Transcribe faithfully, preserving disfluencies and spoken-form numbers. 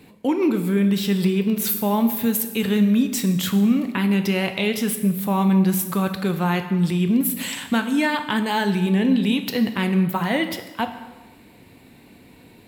ungewöhnliche Lebensform fürs Eremitentum, eine der ältesten Formen des gottgeweihten Lebens. Maria Anna Lehnen lebt in einem Wald ab